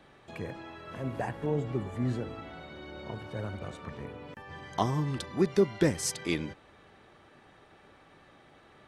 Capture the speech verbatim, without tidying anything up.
Okay. And that was the vision of Jairam Das Patel. Armed with the best in